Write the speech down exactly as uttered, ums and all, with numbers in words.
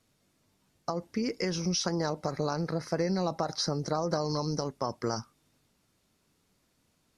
El pi és un senyal parlant referent a la part central del nom del poble.